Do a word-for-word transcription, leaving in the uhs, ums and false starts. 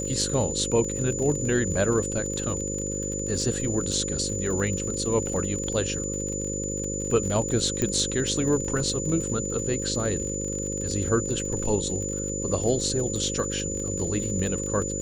Giscon spoke in an ordinary matter-of-fact tone, as if he were discussing the arrangements of a party of pleasure. But Malchus could scarcely repress a movement of anxiety as he heard this proposal for the wholesale destruction of the leading men of Carthage.